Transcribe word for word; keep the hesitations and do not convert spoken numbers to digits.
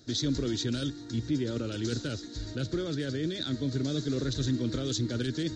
prisión provisional y pide ahora la libertad. Las pruebas de A D N han confirmado que los restos encontrados en Cadrete